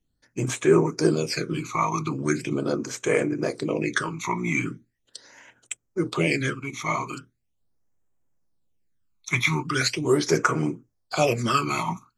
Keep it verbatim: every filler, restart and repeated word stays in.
Instill within us, Heavenly Father, the wisdom and understanding that can only come from you. We're praying, Heavenly Father, that you will bless the words that come out of my mouth